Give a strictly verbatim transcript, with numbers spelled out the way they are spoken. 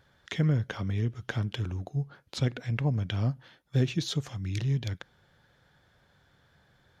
Camel Camel bekannte Logo zeigt ein Dromedar, welches zur Familie der